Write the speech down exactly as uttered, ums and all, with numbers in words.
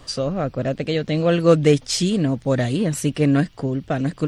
So, acuérdate que yo tengo algo de chino por ahí, así que no es culpa, no es culpa.